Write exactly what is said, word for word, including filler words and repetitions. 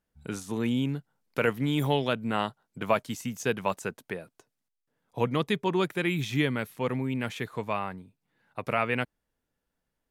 Zlín, prvního ledna dva tisíce dvacet pět. Hodnoty, podle kterých žijeme, formují naše chování. A právě na